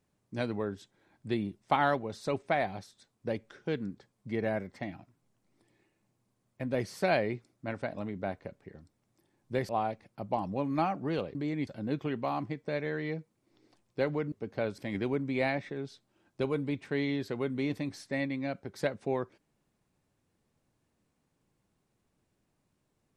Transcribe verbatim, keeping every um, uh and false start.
In other words, the fire was so fast they couldn't get out of town. And they say, matter of fact, let me back up here. They say like a bomb. Well, not really. Be any a nuclear bomb hit that area, there wouldn't, because there wouldn't be ashes, there wouldn't be trees, there wouldn't be anything standing up except for